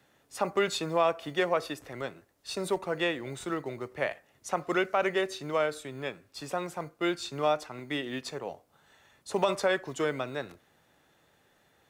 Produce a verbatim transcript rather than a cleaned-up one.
산불 진화 기계화 시스템은 신속하게 용수를 공급해 산불을 빠르게 진화할 수 있는 지상 산불 진화 장비 일체로 소방차의 구조에 맞는